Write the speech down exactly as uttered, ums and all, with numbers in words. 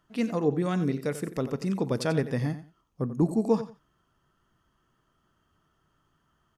एनाकिन और ओबी-वान मिलकर फिर पल्पतीन को बचा लेते हैं और डूकू को